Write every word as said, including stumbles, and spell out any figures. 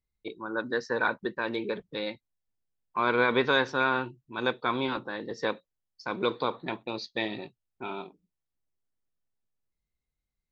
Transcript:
मतलब जैसे रात बिता ली घर पे। और अभी तो ऐसा मतलब कम ही होता है, जैसे अब सब लोग तो अपने अपने उस पे हैं। हाँ।